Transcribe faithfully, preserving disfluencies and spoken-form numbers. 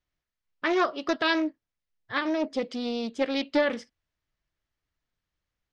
Ayo ikutan anu jadi cheerleader.